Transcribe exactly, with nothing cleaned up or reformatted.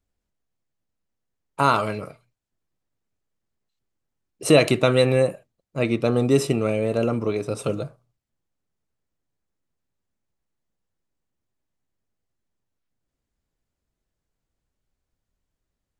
Ah, bueno. Sí, aquí también, eh, aquí también diecinueve era la hamburguesa sola.